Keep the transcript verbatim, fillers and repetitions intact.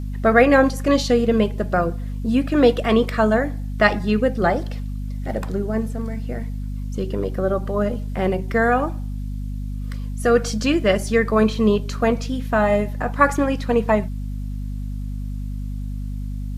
But right now I'm just going to show you to make the bow. You can make any color that you would like. I had a blue one somewhere here. So you can make a little boy and a girl. So to do this, you're going to need twenty-five, approximately twenty-five